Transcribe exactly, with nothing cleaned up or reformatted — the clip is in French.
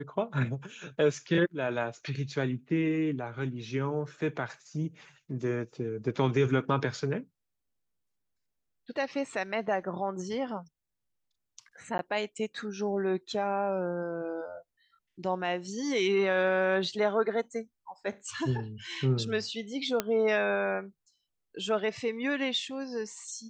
Je crois. Est-ce que la, la spiritualité, la religion fait partie de, te- de ton développement personnel? Tout à fait, ça m'aide à grandir. Ça n'a pas été toujours le cas euh, dans ma vie et euh, je l'ai regretté en fait. Hmm, Je me hmm, suis dit que j'aurais euh, j'aurais fait mieux les choses si